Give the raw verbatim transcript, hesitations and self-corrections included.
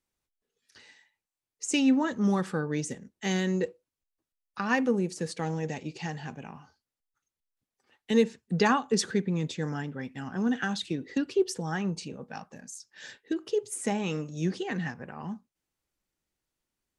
See, you want more for a reason. And I believe so strongly that you can have it all. And if doubt is creeping into your mind right now, I want to ask you, who keeps lying to you about this? Who keeps saying you can't have it all?